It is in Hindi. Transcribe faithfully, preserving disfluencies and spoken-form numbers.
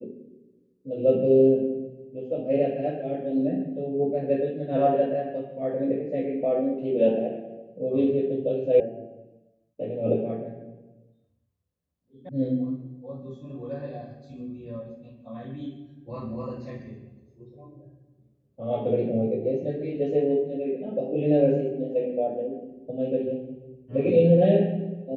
मतलब जो उसका भाई रहता है पार्ट वन में, तो वो पहले तो उसमें नाराज रहता है फर्स्ट पार्ट में, लेकिन सेकंड पार्ट में वो ठीक हो जाता है। वो भी फिर पुष्पा की साइड है सेकंड वाले पार्ट में। हम्म। बहुत बहुत दोस्तों ने बोला है अच्छी मूवी है, और इसने कमाई भी बहुत बहुत अच्छा की है, तो सोच रहा हूँ मैं। हाँ तगड़ी कमाई करी है इसने भी, जैसे वो उसने करी थी ना बाहुबली ने, वैसे ही इसने सेकंड पार्ट ने भी कमाई करी है। लेकिन हम्म। इन्होंने